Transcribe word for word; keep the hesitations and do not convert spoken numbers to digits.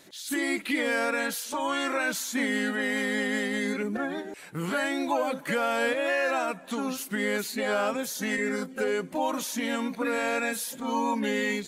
Si quieres hoy recibirme, vengo a caer a tus pies y a decirte por siempre eres tú mismo.